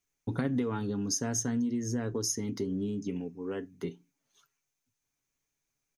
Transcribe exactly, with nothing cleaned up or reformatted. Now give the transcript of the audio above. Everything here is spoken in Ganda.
Mukadde wange musaasaanyirizaako ssente nnyingi mu bulwadde.